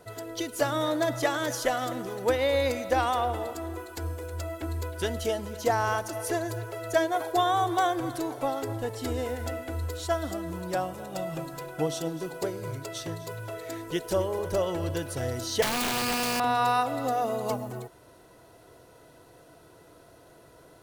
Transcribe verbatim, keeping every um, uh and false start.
去找那家乡的味道。整天驾着车在那画满图画的街上摇，陌生的灰尘也偷偷的在笑。